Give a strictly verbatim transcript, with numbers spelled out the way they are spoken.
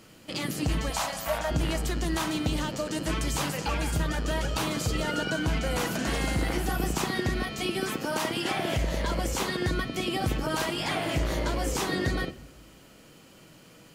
Answer your wishes. Leah's tripping on me, me how go to the dishes. Always tryna butt in, she all up in my business. Cause I was chillin' at my Theo's party, yeah. I was chillin' at my Theo's party, yeah. I was chillin' at my